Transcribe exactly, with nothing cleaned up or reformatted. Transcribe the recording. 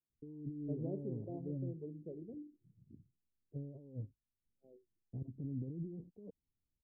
المواسم بتاع حسن البدري تقريبا. اه اه. عارف كان البارودي يا اسطى،